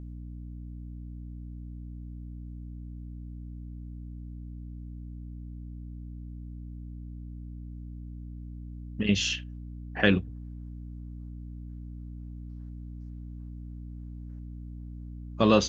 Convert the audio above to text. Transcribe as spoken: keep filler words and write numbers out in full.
ماشي. حلو. خلاص.